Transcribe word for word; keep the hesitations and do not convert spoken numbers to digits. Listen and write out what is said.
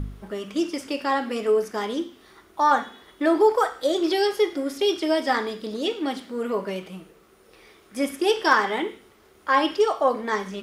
हो गई थी, जिसके कारण बेरोजगारी और लोगों को एक जगह से दूसरी जगह जाने के लिए मजबूर हो गए थे, जिसके कारण आईटी ऑर्गेनाइजेशन